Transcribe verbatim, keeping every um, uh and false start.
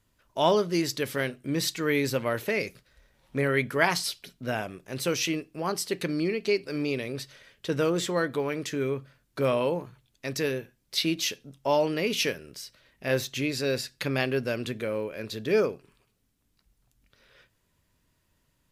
All of these different mysteries of our faith. Mary grasped them, and so she wants to communicate the meanings to those who are going to go and to teach all nations, as Jesus commanded them to go and to do.